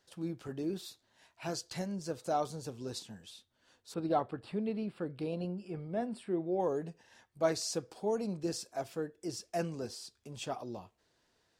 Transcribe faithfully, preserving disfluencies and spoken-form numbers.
we produce has tens of thousands of listeners. So the opportunity for gaining immense reward by supporting this effort is endless, inshaAllah.